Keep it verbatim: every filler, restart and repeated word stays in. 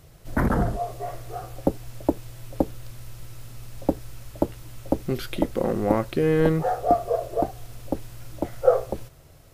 Let's keep on walking.